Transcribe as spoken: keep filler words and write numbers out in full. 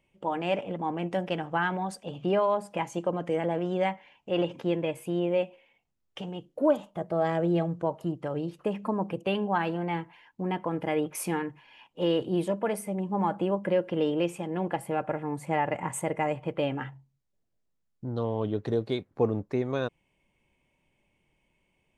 poner el momento en que nos vamos, es Dios, que así como te da la vida, Él es quien decide, que me cuesta todavía un poquito, ¿viste? Es como que tengo ahí una, una contradicción. Eh, y yo por ese mismo motivo creo que la iglesia nunca se va a pronunciar a- acerca de este tema. No, yo creo que por un tema